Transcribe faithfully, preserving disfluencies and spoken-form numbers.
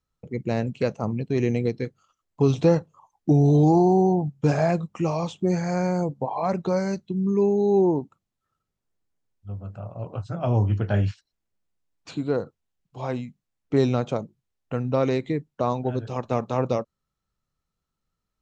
करके प्लान किया था हमने, तो ये लेने गए थे। बोलते हैं ओ बैग क्लास में है, बाहर गए तुम लोग। तो बताओ अब अब होगी पिटाई। ठीक है भाई, पेलना चालू, डंडा लेके टांगों पे अरे धड़ धड़ धड़ धड़।